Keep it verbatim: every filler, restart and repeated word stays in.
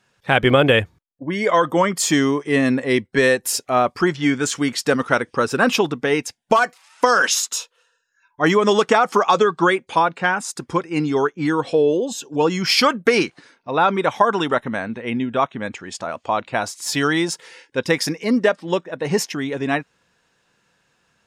Happy Monday. We are going to, in a bit, uh, preview this week's Democratic presidential debates. But first, are you on the lookout for other great podcasts to put in your ear holes? Well, you should be. Allow me to heartily recommend a new documentary-style podcast series that takes an in-depth look at the history of the United States.